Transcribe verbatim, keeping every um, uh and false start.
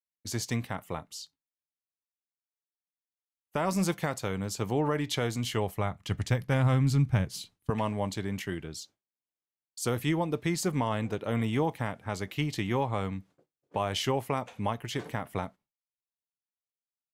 existing cat flaps. Thousands of cat owners have already chosen SureFlap to protect their homes and pets from unwanted intruders. So if you want the peace of mind that only your cat has a key to your home, buy a SureFlap microchip cat flap.